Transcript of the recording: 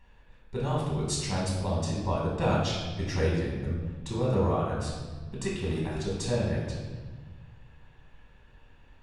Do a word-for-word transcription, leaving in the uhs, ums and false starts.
but afterwards transplanted by the Dutch, who traded them to other islands, particularly that of Ternate.